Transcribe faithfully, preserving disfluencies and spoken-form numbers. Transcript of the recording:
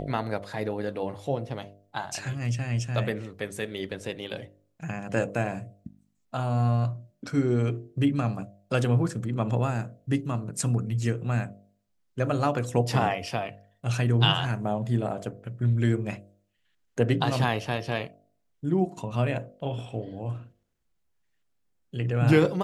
มัมกับไคโดจะโดนโค่นใช่ไหมอ่าอันใช่นี้ใช่ใช่แต่เป็นเป็นเซตนี้เป็นเซตนี้เลยอ่าแต่แต่เอ่อคือบิ๊กมัมอ่ะเราจะมาพูดถึงบิ๊กมัมเพราะว่าบิ๊กมัมสมุดนี่เยอะมากแล้วมันเล่าไปครบหมดใช่เลยใช่แล้วใครดูอ่าเพิ่งผ่านมาบางทีเราอาจจะแบบลืมๆไงแต่บิ๊กมัมอ่าใช่ใช่ใช่ลูกของเขาเนี่ยโอ้โหเรียกได้ว่า เยอะ